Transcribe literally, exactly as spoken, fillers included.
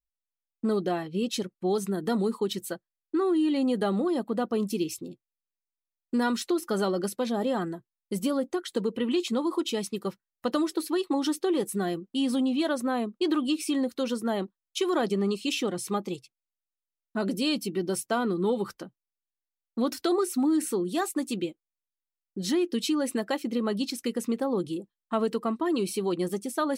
Ну да, вечер, поздно, домой хочется. Ну или не домой, а куда поинтереснее. Нам что сказала госпожа Арианна? Сделать так, чтобы привлечь новых участников, потому что своих мы уже сто лет знаем, и из универа знаем, и других сильных тоже знаем. Чего ради на них еще раз смотреть? А где я тебе достану новых-то? Вот в том и смысл, ясно тебе? Джейд училась на кафедре магической косметологии, а в эту компанию сегодня затесалась